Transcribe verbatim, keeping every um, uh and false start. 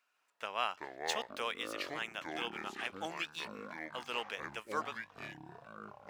The wa, chotto is implying that little bit. I've only eaten a little bit. The verb of